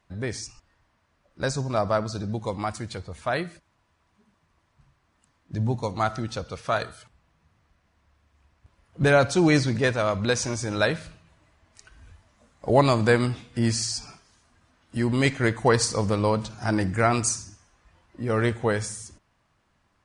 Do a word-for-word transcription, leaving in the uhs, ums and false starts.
this. Let's open our Bibles to the book of Matthew chapter five. The book of Matthew chapter five. There are two ways we get our blessings in life. One of them is you make requests of the Lord and He grants your requests